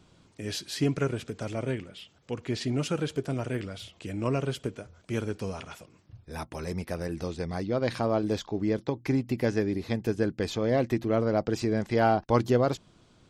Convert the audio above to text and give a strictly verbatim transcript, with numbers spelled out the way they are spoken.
es siempre respetar las reglas, porque si no se respetan las reglas, quien no las respeta pierde toda razón. La polémica del dos de mayo ha dejado al descubierto críticas de dirigentes del P S O E al titular de la presidencia por llevar